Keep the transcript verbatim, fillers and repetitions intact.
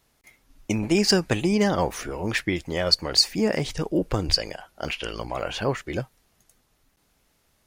In dieser Berliner Aufführung spielten erstmals vier echte Opernsänger anstelle normaler Schauspieler.